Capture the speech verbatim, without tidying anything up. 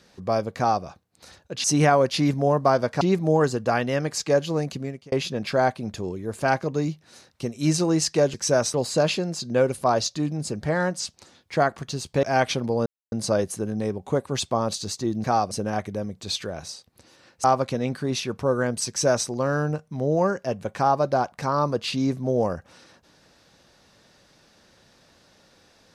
by Vicava. See how Achieve More by Vicava. Achieve More is a dynamic scheduling, communication, and tracking tool. Your faculty can easily schedule successful sessions, notify students and parents, track participation, actionable insights that enable quick response to student comments and academic distress. Vicava can increase your program's success. Learn more at vicava dot com. Achieve More.